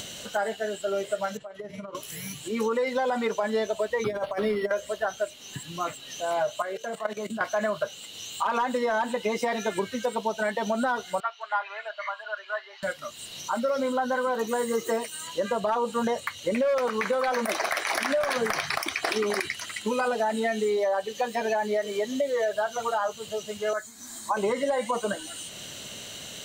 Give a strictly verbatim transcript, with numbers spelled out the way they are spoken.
కార్యకర్తలు ఇంతమంది పనిచేస్తున్నారు. ఈ విలేజ్లలో మీరు పని చేయకపోతే ఇలా పని చేయకపోతే అంత ఇతర పని చేసి అక్కడనే ఉంటుంది. అలాంటి దాంట్లో కేసీఆర్ ఇంకా గుర్తించకపోతున్నారంటే మొన్న మొన్న నాలుగు వేలు ఎంతమందిలో రెగ్యులైజ్ చేసినట్టు, అందులో మిమ్మల్ని అందరూ కూడా రెగ్యులైజ్ చేస్తే ఎంతో బాగుంటుండే. ఎన్నో ఉద్యోగాలు ఉన్నాయి, ఎన్నో ఈ స్కూళ్ళలో కానివ్వండి, అగ్రికల్చర్ కానివ్వండి, ఎన్ని దాంట్లో కూడా అవుట్ సోర్సింగ్ చేయబట్టి వాళ్ళు ఏజ్లో అయిపోతున్నాయి.